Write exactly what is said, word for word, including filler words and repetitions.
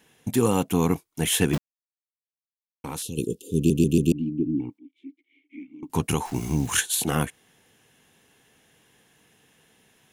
Ventilátor, než se vypásaly obchody, měl pocit, že horko trochu hůř snáší.